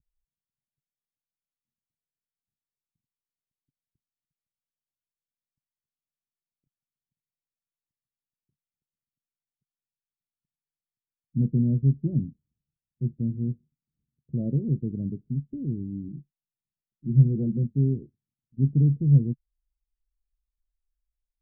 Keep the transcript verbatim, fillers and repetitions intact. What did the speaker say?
No tenías opción. Entonces, claro, desde grande existe y, y generalmente yo creo que es algo